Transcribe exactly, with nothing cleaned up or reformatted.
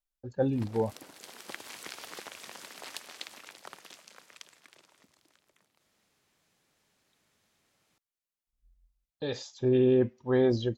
cerca de Lisboa. Este, pues yo